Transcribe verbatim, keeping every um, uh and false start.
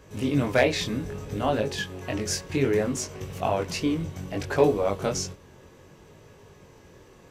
The innovation, knowledge and experience of our team and co-workers